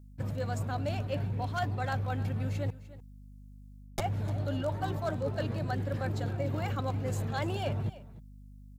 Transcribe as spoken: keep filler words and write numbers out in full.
अर्थव्यवस्था में एक बहुत बड़ा कंट्रीब्यूशन है। तो लोकल फॉर वोकल के मंत्र पर चलते हुए हम अपने स्थानीय